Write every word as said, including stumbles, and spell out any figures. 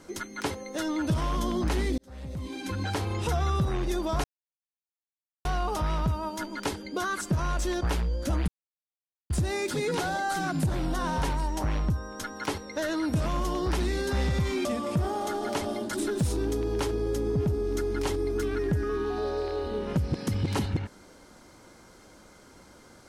And only oh, you are my starship. Come take me up tonight. And don't be late, it comes too soon.